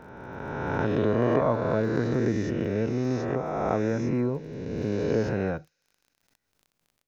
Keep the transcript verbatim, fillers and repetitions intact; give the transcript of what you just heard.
a cual el ministro había ido en realidad.